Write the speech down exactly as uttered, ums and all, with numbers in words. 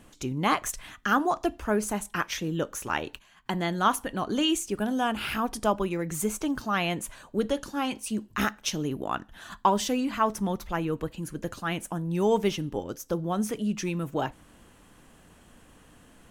do next and what the process actually looks like. And then last but not least, you're going to learn how to double your existing clients with the clients you actually want. I'll show you how to multiply your bookings with the clients on your vision boards, the ones that you dream of working.